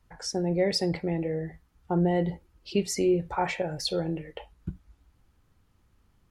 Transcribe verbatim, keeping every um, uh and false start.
and the garrison commander Ahmed Hifzi Pasha surrendered.